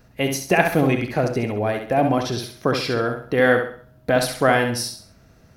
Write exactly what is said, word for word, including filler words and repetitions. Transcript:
It's definitely because Dana White. That much is for sure. They're best friends.